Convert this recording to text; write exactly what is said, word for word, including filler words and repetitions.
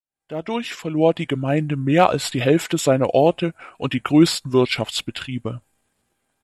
Dadurch verlor die Gemeinde mehr als die Hälfte seiner Orte und die größten Wirtschaftsbetriebe.